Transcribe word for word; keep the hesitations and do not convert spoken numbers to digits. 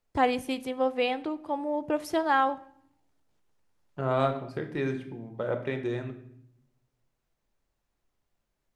Tá ali se desenvolvendo como profissional. Ah, com certeza, tipo, vai aprendendo.